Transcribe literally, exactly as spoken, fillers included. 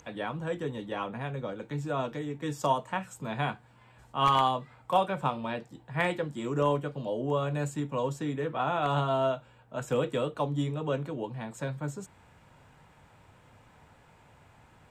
giảm thuế cho nhà giàu này ha, nó gọi là cái cái cái so tax này ha. À, có cái phần mà hai trăm triệu đô cho con mụ uh, Nancy Pelosi để bả uh, uh, sửa chữa công viên ở bên cái quận hạt San Francisco.